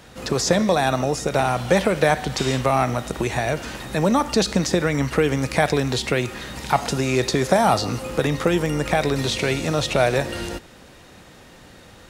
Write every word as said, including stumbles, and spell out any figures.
To assemble animals that are better adapted to the environment that we have, and we're not just considering improving the cattle industry up to the year two thousand, but improving the cattle industry in Australia